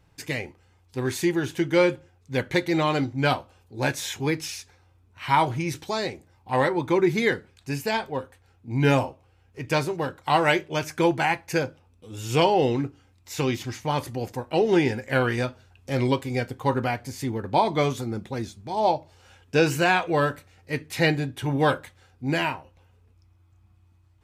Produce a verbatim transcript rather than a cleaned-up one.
game. The receiver's too good. They're picking on him. No. Let's switch how he's playing. All right, we'll go to here. Does that work? No, it doesn't work. All right, let's go back to zone. So he's responsible for only an area and looking at the quarterback to see where the ball goes and then plays the ball. Does that work? It tended to work. Now,